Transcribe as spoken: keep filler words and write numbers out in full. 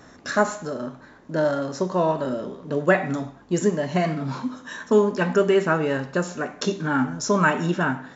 cast the the so call the the web you know using the hand you know so younger days ah we are just like kid lah so naive ah